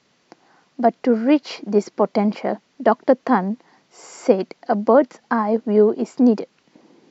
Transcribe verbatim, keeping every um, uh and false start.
But to reach this potential, Doctor Thun said a bird's eye view is needed.